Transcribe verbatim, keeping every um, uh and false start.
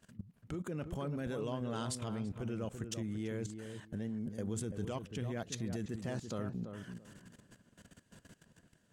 book an appointment at long last, having put it off for two years, and then uh, was it the doctor who actually did the test, or?